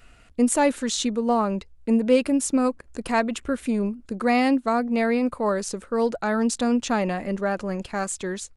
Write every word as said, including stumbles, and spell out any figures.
In ciphers she belonged, in the bacon smoke, the cabbage perfume, the grand Wagnerian chorus of hurled ironstone china and rattling casters.